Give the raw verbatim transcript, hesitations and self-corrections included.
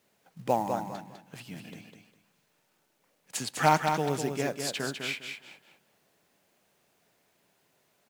bond of unity. It's as practical as it gets, church.